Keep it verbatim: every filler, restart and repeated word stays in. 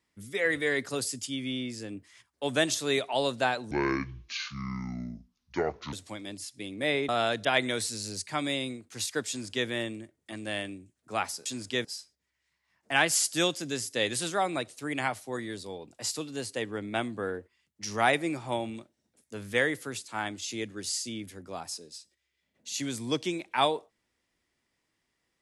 very, very close to T Vs. And eventually all of that led to doctor's appointments being made, uh, diagnosis is coming, prescriptions given, and then glasses given. And I still to this day, this is around like three and a half, four years old. I still to this day remember driving home the very first time she had received her glasses. She was looking out